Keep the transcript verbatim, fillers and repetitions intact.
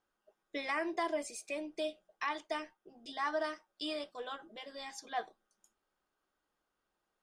Planta resistente, alta, glabra y de color verde azulado.